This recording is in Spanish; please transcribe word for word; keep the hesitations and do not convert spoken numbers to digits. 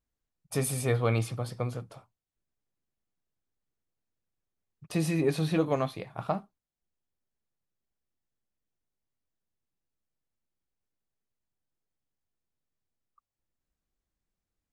Sí, sí, sí, es buenísimo ese concepto. Sí, sí, eso sí lo conocía. Ajá.